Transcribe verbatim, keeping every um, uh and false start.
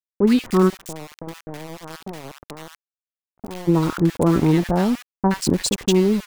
We have not informed Annabelle about Mister Cannon.